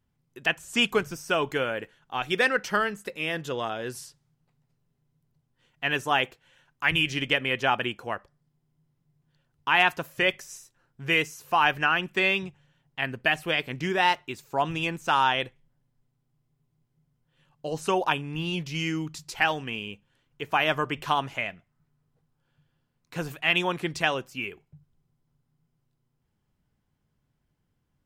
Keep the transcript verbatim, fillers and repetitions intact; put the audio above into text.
that sequence is so good. Uh, he then returns to Angela's and is like, I need you to get me a job at E-Corp. I have to fix this five nine thing, and the best way I can do that is from the inside. Also, I need you to tell me if I ever become him. Because if anyone can tell, it's you.